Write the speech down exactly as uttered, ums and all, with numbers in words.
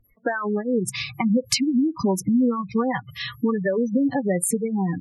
southbound lanes and hit two vehicles in the off-ramp, one of those being a red sedan.